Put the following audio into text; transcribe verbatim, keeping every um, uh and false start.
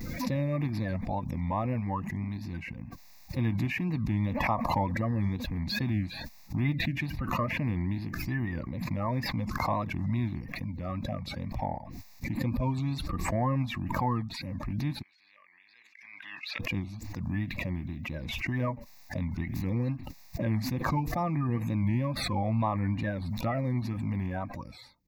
standout example of the modern working musician. In addition to being a top-call drummer in the Twin Cities, Reed teaches percussion and music theory at McNally Smith College of Music in downtown Saint Paul. He composes, performs, records, and produces his own music in groups such as the Reed Kennedy Jazz Trio and Big Villain, and is the co-founder of the neo-soul modern jazz Darlings of Minneapolis.